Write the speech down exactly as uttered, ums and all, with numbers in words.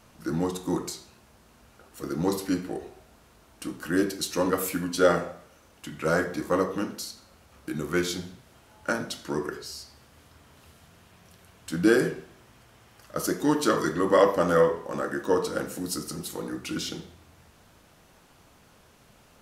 the most good for the most people to create a stronger future to drive development, innovation, and progress. Today, as a co-chair of the Global Panel on Agriculture and Food Systems for Nutrition,